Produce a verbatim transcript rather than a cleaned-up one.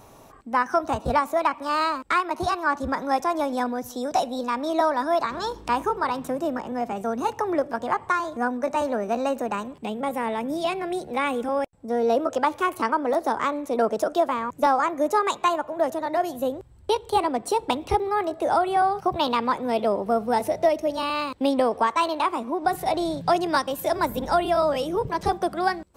Và không thể thiếu là sữa đặc nha. Ai mà thích ăn ngọt thì mọi người cho nhiều nhiều một xíu, tại vì là Milo là hơi đắng ấy. Cái khúc mà đánh trứng thì mọi người phải dồn hết công lực vào cái bắp tay, gồng cái tay nổi gân lên rồi đánh. Đánh bao giờ nó nhĩa nó mịn ra thì thôi. Rồi lấy một cái bát khác tráng vào một lớp dầu ăn rồi đổ cái chỗ kia vào. Dầu ăn cứ cho mạnh tay vào cũng được cho nó đỡ bị dính. Tiếp theo là một chiếc bánh thơm ngon đến từ Oreo. Khúc này là mọi người đổ vừa vừa sữa tươi thôi nha. Mình đổ quá tay nên đã phải húp bớt sữa đi. Ôi nhưng mà cái sữa mà dính Oreo ấy húp nó thơm cực luôn.